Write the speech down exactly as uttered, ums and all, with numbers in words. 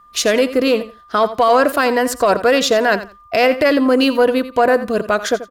क्षणिक रीण हांव पॉवर फायनान्स कॉर्पोरेशनाक एअरटेल मनी वरवीं परत भरपाक शकता?